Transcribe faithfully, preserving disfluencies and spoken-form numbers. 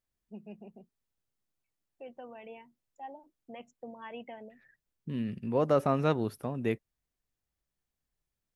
फिर तो बढ़िया। चलो, नेक्स्ट तुम्हारी टर्न है। हम्म बहुत आसान सा पूछता हूँ देख।